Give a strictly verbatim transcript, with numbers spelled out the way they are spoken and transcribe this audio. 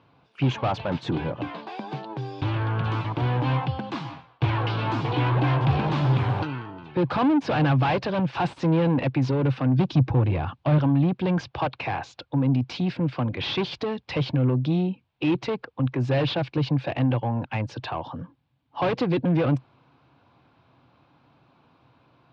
Viel Spaß beim Zuhören. Willkommen zu einer weiteren faszinierenden Episode von Wikipedia, eurem Lieblingspodcast, um in die Tiefen von Geschichte, Technologie, Ethik und gesellschaftlichen Veränderungen einzutauchen. Heute widmen wir uns